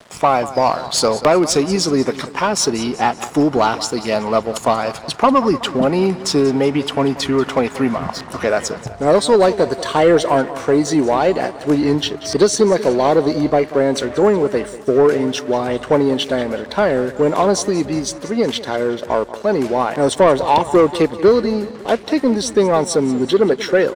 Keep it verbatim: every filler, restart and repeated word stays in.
five bar. So I would say easily the capacity at full blast, again, level five, is probably twenty to maybe twenty-two or twenty-three miles. Okay, that's it. Now, I also like that the tires aren't crazy wide at three inches. It does seem like a lot of the e-bike brands are going with a four inch wide, twenty inch diameter tire, when honestly these three inch tires are plenty wide. Now, as far as off-road capability, I've taken this thing on some legitimate trails.